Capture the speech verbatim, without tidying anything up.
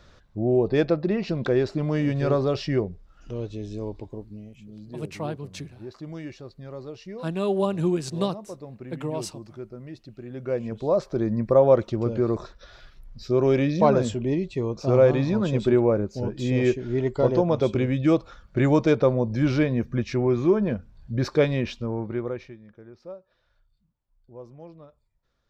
Вот. И эта трещинка, если мы ее не разошьем. Давайте я сделаю покрупнее. Of a tribe of Judah. Если мы ее сейчас не разошьем, I know one who is not a grasshopper. Вот к этому месте прилегания пластыря, не проварки, во-первых, сырой резиной. Палец уберите. Вот, сырая ага, резина вот не приварится. Вот, и потом это приведет при вот этом вот движении в плечевой зоне, бесконечного превращения колеса, возможно,